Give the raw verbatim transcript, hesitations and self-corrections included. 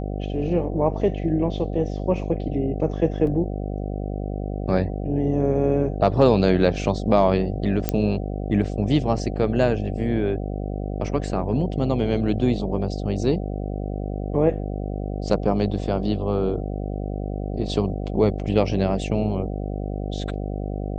Je te jure. Bon après tu le lances sur P S trois, je crois qu'il est pas très très beau. Ouais. Mais euh... Après on a eu la chance, bah ils le font, ils le font vivre, hein. C'est comme là, j'ai vu, euh... enfin, je crois que ça remonte maintenant, mais même le deux ils ont remasterisé. Ouais. Ça permet de faire vivre euh... et sur ouais, plusieurs générations. Euh...